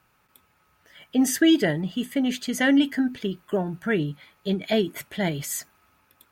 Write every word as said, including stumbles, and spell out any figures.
In Sweden he finished his only complete Grand Prix in eighth place.